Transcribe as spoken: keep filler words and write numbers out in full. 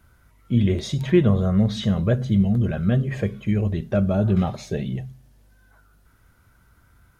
Il est situé dans un ancien bâtiment de la Manufacture des tabacs de Marseille.